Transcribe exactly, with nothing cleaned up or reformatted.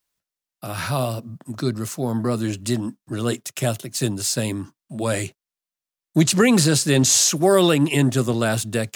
uh, how good Reformed brothers didn't relate to Catholics in the same way. Which brings us then swirling into the last decade.